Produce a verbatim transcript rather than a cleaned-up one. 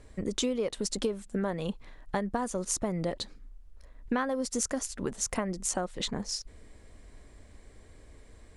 Juliet was to give the money, and Basil to spend it. Mallow was disgusted with this candid selfishness.